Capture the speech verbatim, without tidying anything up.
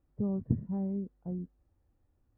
told her I